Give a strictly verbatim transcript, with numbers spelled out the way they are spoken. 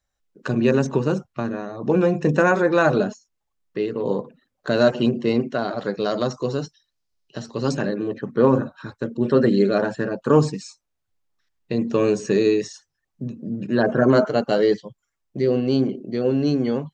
cambiar las cosas para, bueno, intentar arreglarlas, pero cada que intenta arreglar las cosas, las cosas salen mucho peor, hasta el punto de llegar a ser atroces. Entonces, la trama trata de eso, de un niño, de un niño